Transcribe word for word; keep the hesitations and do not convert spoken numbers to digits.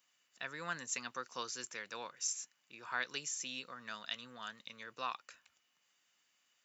Everyone in Singapore closes their doors. You hardly see or know anyone in your block.